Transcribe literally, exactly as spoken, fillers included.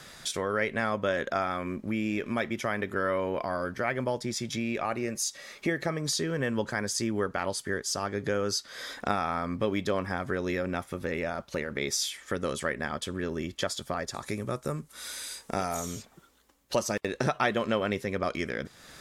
store right now, but um, we might be trying to grow our Dragon Ball T C G audience here coming soon, and we'll kind of see where Battle Spirit Saga goes. Um, but we don't have really enough of a uh, player base for those right now to really justify talking about them. Um, plus, I I don't know anything about either.